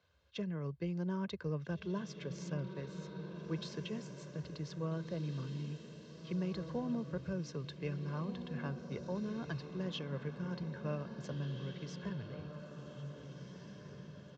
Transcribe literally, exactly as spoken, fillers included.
General being an article of that lustrous surface, which suggests that it is worth any money, he made a formal proposal to be allowed to have the honor and pleasure of regarding her as a member of his family.